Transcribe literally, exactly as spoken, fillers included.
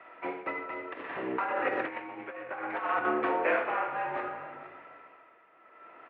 Alles Wetter kam, der Wasser.